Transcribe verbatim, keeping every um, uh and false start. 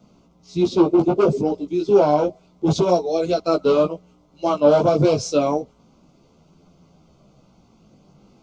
Se o seu houve um confronto visual, o senhor agora já está dando uma nova versão